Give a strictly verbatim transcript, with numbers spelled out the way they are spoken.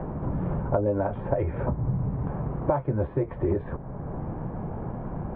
and then that's safe. Back in the sixties,